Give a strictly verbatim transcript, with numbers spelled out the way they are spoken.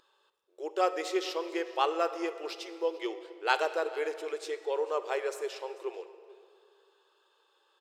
গোটা দেশের সঙ্গে পাল্লা দিয়ে পশ্চিমবঙ্গেও লাগাতার বেড়ে চলেছে করোনা ভাইরাসের সংক্রমণ।